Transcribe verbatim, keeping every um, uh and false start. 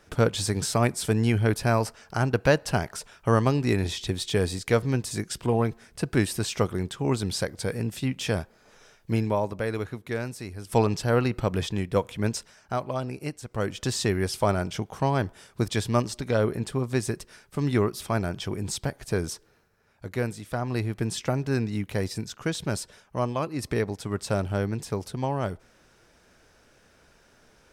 Purchasing sites for new hotels and a bed tax are among the initiatives Jersey's government is exploring to boost the struggling tourism sector in future. Meanwhile, the Bailiwick of Guernsey has voluntarily published new documents outlining its approach to serious financial crime, with just months to go into a visit from Europe's financial inspectors. A Guernsey family who've been stranded in the U K since Christmas are unlikely to be able to return home until tomorrow.